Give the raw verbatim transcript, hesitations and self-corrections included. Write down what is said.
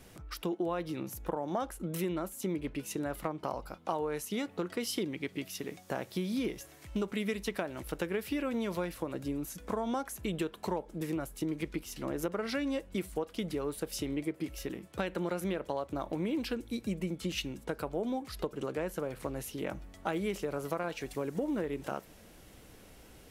что у одиннадцать про макс двенадцатимегапиксельная фронталка, а у эс и только семь мегапикселей. Так и есть. Но при вертикальном фотографировании в айфон одиннадцать про макс идет кроп двенадцатимегапиксельного изображения и фотки делаются в семь мегапикселей. Поэтому размер полотна уменьшен и идентичен таковому, что предлагается в айфон эс и. А если разворачивать в альбомной ориентации,